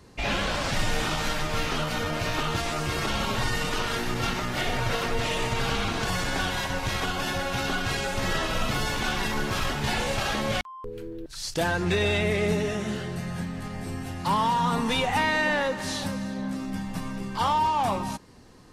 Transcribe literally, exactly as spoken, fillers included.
Standing on the edge of